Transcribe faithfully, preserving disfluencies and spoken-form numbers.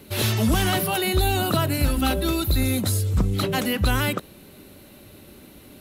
When I fall in love, I dey overdo things. I dey buy